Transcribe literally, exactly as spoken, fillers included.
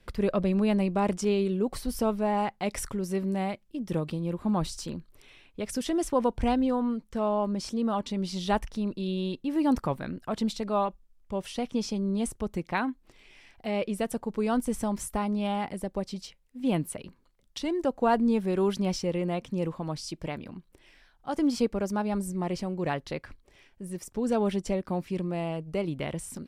który obejmuje najbardziej luksusowe, ekskluzywne i drogie nieruchomości. Jak słyszymy słowo premium, to myślimy o czymś rzadkim i, i wyjątkowym, o czymś, czego powszechnie się nie spotyka e, i za co kupujący są w stanie zapłacić więcej. Czym dokładnie wyróżnia się rynek nieruchomości premium? O tym dzisiaj porozmawiam z Marysią Góralczyk, z współzałożycielką firmy The Leaders,